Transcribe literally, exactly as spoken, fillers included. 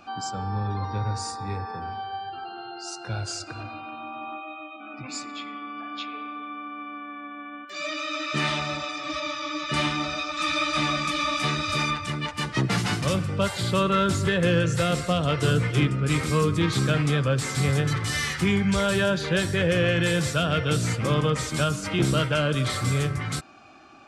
Ты со мною до рассвета. Сказка тысячи ночей. Вот под шорох звездопада ты приходишь ко мне во сне. Ты, моя Шехерезада, снова сказки подаришь мне.